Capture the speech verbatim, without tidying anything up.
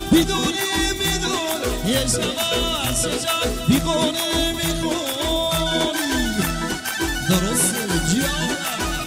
بدوني بدوني يا شباب سجاد بيكوني بيكوني درس الجيال